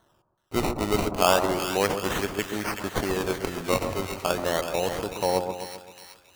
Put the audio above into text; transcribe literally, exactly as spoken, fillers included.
This municipality is more specifically situated in Ruffin and are also called